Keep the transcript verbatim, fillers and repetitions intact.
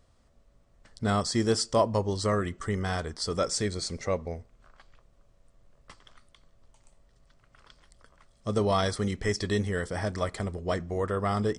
Now see, this thought bubble is already pre-matted, so that saves us some trouble. Otherwise, when you paste it in here, if it had like kind of a white border around it,